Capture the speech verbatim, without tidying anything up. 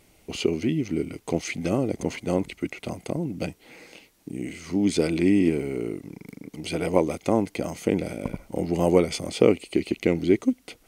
pour survivre, le, le confident, la confidente qui peut tout entendre, ben, vous allez, euh, vous allez avoir l'attente qu'enfin la, on vous renvoie l'ascenseur et que quelqu'un vous écoute.